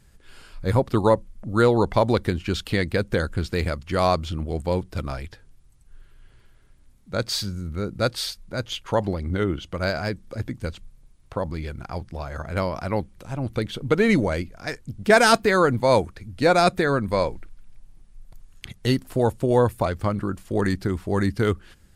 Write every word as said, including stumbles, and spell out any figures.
I hope the ru- real Republicans just can't get there because they have jobs and will vote tonight. That's that's that's troubling news, but I, I, I think that's probably an outlier. I don't I don't I don't think so. But anyway, I, get out there and vote. Get out there and vote. eight four four, five hundred, forty-two forty-two.